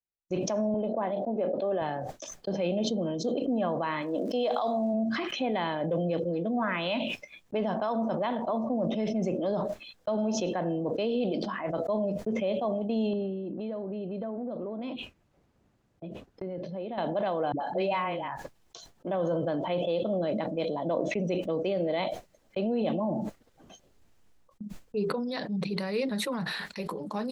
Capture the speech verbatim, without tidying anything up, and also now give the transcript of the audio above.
dịch trong liên quan đến công việc của tôi là tôi thấy nói chung là nó giúp ích nhiều, và những cái ông khách hay là đồng nghiệp người nước ngoài ấy, bây giờ các ông cảm giác là các ông không còn thuê phiên dịch nữa rồi, các ông ấy chỉ cần một cái điện thoại và các ông ấy cứ thế các ông ấy đi đi đâu đi đi đâu cũng được luôn ấy. Đấy, tôi, tôi thấy là bắt đầu là a i là bắt đầu dần dần thay thế con người, đặc biệt là đội phiên dịch đầu tiên rồi đấy. Thấy nguy hiểm không? Thì công nhận thì đấy, nói chung là thấy cũng có